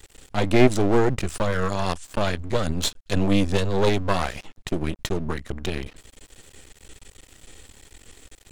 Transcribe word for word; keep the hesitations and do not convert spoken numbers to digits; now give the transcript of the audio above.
I gave the word to fire off five guns, and we then lay by to wait till break of day.